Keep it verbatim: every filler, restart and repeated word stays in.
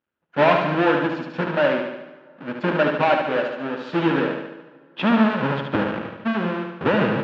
For Austin Ward, this is Tim May, the Tim May Podcast. We'll see you there. Gina has been.